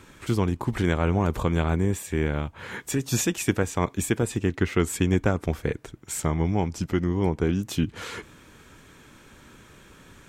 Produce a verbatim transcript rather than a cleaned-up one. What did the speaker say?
Plus dans les couples, généralement, la première année, c'est, euh, tu sais, tu sais qu'il s'est passé, un, il s'est passé quelque chose. C'est une étape, en fait. C'est un moment un petit peu nouveau dans ta vie. Tu,